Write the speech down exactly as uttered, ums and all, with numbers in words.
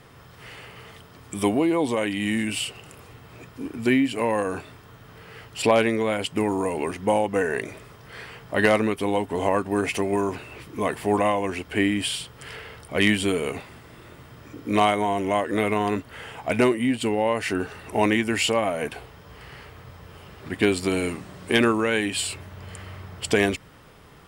The wheels I use, these are sliding glass door rollers, ball bearing. I got them at the local hardware store, like four dollars a piece. I use a nylon lock nut on them. I don't use a washer on either side because the inner race stands